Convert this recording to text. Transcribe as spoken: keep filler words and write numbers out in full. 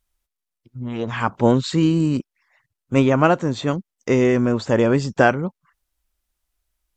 En Japón sí me llama la atención, eh, me gustaría visitarlo.